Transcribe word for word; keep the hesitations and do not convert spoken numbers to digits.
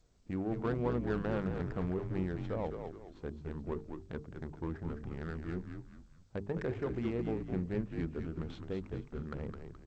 "You will bring one of your men and come with me yourself," said Gimblet at the conclusion of the interview. "I think I shall be able to convince you that a mistake has been made."